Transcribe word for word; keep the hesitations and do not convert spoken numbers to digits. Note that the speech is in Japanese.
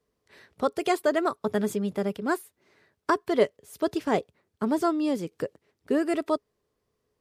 ポッドキャストでもお楽しみいただけます。Apple、Spotify、Amazon Music、Google ポッ